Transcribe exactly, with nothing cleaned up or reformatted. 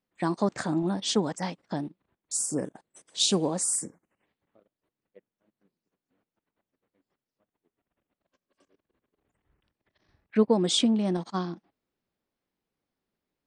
然后疼了，是我在疼；死了，是我死。如果我们训练的话，